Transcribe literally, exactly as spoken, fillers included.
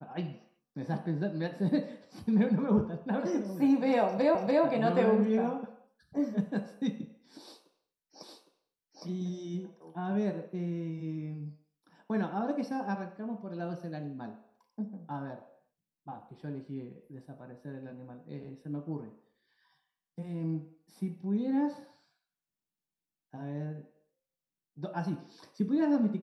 Ay, me estás pensando. Me, me, no me gusta. No, no me gusta. Sí, veo, veo, veo que no, no te gusta. Sí. Y, a ver, eh, bueno, ahora que ya arrancamos por el lado del animal. A ver, va, que yo elegí desaparecer el animal. Eh, se me ocurre. Eh, si pudieras. A ver. Do, así, si pudieras domesticar